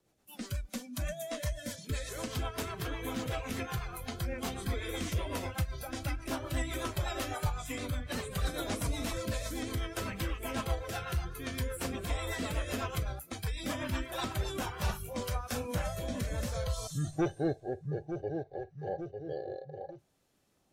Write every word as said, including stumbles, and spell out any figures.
Ha ha ha ha ha ha ha ha.